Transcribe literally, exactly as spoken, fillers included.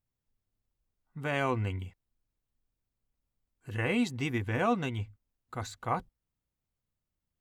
Vēlniņi. Reiz divi vēlneņi, kas kat